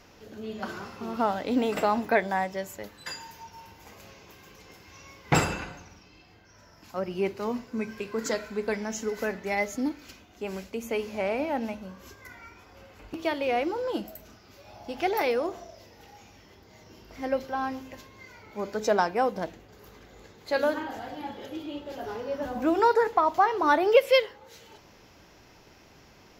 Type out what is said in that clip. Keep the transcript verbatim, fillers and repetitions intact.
हाँ इन्हीं काम करना है जैसे। और ये तो मिट्टी को चेक भी करना शुरू कर दिया है इसने, ये मिट्टी सही है या नहीं। ये क्या ले आए मम्मी, ये क्या लाए हो? Hello plant. वो तो चला गया उधर। चलो ब्रूनो उधर पापा है, मारेंगे फिर।